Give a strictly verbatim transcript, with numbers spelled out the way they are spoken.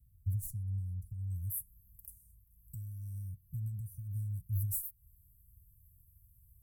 ever seen in my entire life. I remember having this